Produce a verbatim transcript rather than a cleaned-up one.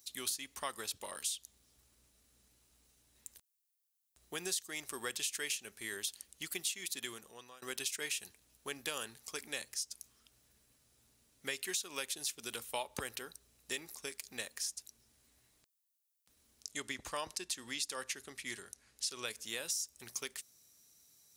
you'll see progress bars. When the screen for registration appears, you can choose to do an online registration. When done, click Next. Make your selections for the default printer, then click Next. You'll be prompted to restart your computer. Select Yes and click